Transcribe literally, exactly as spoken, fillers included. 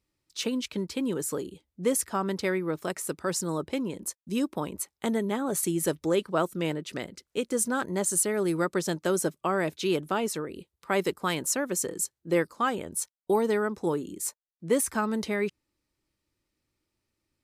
change continuously. This commentary reflects the personal opinions, viewpoints, and analyses of Blake Wealth Management. It does not necessarily represent those of R F G Advisory, Private Client Services, their clients, or their employees. This commentary